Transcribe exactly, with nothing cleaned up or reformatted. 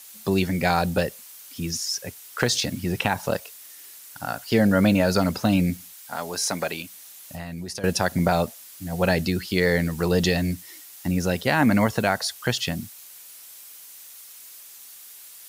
believe in God, but he's a Christian. He's a Catholic. Uh, here in Romania, I was on a plane uh, with somebody, and we started talking about, you know, what I do here and religion. And he's like, yeah, I'm an Orthodox Christian.